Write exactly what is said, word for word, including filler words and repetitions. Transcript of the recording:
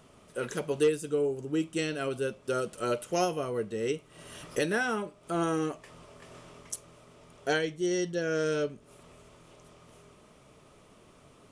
a couple days ago over the weekend, I was at a twelve hour day. And now, uh, I did, uh,